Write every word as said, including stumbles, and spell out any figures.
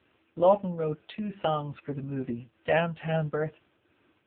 Lawton wrote two songs for the movie, "Downtown Birth"